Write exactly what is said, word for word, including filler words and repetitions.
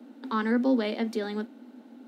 honorable way of dealing with